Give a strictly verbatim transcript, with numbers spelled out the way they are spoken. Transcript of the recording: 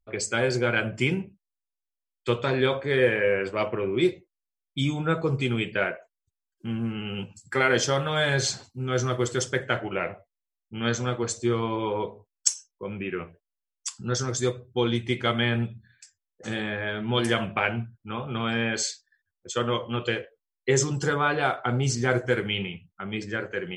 que està és garantint tot allò que es va produir i una continuïtat. Mm, clar, això no és, no és una qüestió espectacular, no és una qüestió, com dir-ho, no és una qüestió políticament eh, molt llampant, no? No és, això no, no té... És un treball a, a mig llarg termini, a mig llarg termini.